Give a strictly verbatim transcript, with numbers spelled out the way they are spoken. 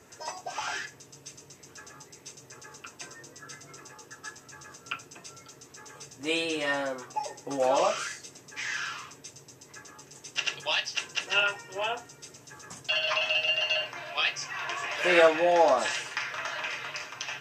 The, um, what? What? Uh, what? What? The award.